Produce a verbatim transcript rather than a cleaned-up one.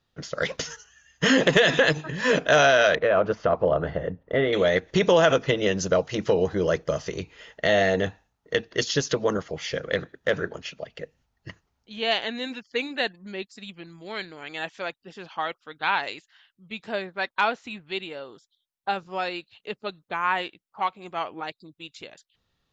I'm sorry. uh, yeah, I'll just stop while I'm ahead. Anyway, people have opinions about people who like Buffy, and it, it's just a wonderful show. Every, everyone should like it. Yeah, and then the thing that makes it even more annoying, and I feel like this is hard for guys, because like I'll see videos of like if a guy talking about liking B T S.